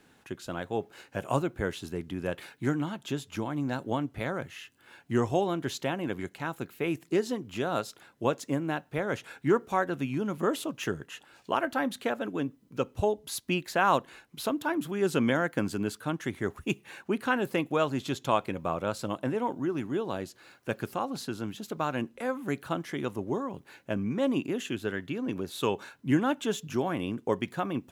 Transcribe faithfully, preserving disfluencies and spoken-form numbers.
And I hope at other parishes they do that. You're not just joining that one parish. Your whole understanding of your Catholic faith isn't just what's in that parish. You're part of the universal church. A lot of times, Kevin, when the Pope speaks out, sometimes we as Americans in this country here, we, we kind of think, well, he's just talking about us. And, and they don't really realize that Catholicism is just about in every country of the world and many issues that are dealing with. So you're not just joining or becoming